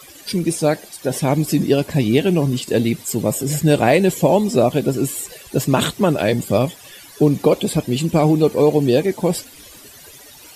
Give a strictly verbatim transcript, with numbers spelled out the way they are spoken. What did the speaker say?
schon gesagt, das haben sie in ihrer Karriere noch nicht erlebt, sowas. Das ist eine reine Formsache, das ist, das macht man einfach. Und Gott, das hat mich ein paar hundert Euro mehr gekostet.